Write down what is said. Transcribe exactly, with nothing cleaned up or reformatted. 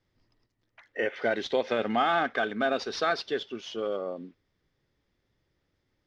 Ευχαριστώ θερμά. Καλημέρα σε εσάς και στους